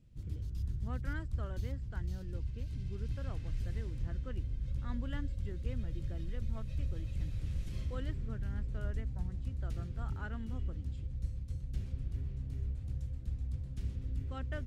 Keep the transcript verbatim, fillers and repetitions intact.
घटनास्थल में स्थानीय लोके गुरुतर अवस्था उद्धार कर आंबुलांस जोगे मेडिकल रे भर्ती करिसेंती। पुलिस घटनास्थल में पहुंची तदंत आरंभ करिछि। कटक